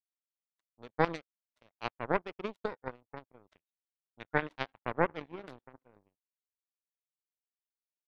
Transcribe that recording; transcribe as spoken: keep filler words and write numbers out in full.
Me pone a favor de Cristo o en contra de Cristo. Me pone a favor del bien o en contra del bien.